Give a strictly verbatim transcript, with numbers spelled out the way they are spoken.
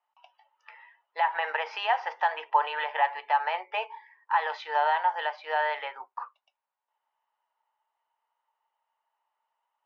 Las membresías están disponibles gratuitamente a los ciudadanos de la ciudad de Leduc.